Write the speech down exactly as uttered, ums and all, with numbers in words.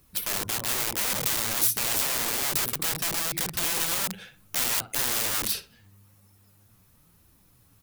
That's, that's a really difficult thing that you can play around, uh, and